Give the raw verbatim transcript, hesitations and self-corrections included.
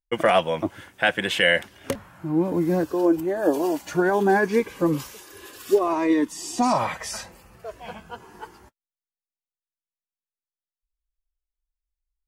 No problem. Happy to share. What we got going here? A little trail magic from... Why, it's socks.